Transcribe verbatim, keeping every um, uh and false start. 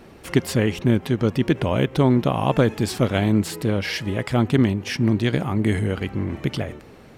Aufgezeichnet über die Bedeutung der Arbeit des Vereins, der schwerkranke Menschen und ihre Angehörigen begleitet.